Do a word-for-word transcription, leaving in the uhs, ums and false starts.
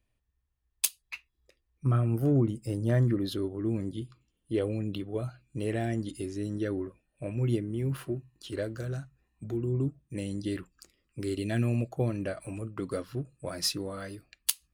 Manvuuli ennyanjuluze obulungi yawundibwa ne langi ez'enjawulo omuli emmyufu, kiragala, bbululu n'enjeru ng'erina n'omukonda omuddugavu wansi waayo.